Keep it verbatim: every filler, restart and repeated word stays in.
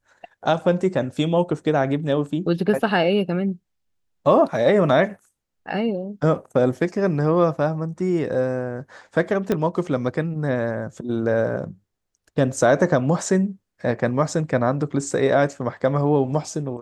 عارفه انت كان في موقف كده عاجبني قوي فيه. ودي قصة حقيقية كمان. اه حقيقي وانا عارف. ايوه. اه فالفكره ان هو فاهمه انت. آه فاكره انت الموقف لما كان آه في ال... كان ساعتها كان محسن. آه كان محسن كان عندك لسه ايه قاعد في محكمه هو ومحسن